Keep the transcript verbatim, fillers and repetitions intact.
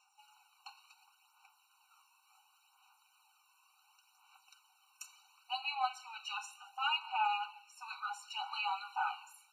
Then you want to adjust the thigh pad so it rests gently on the thighs.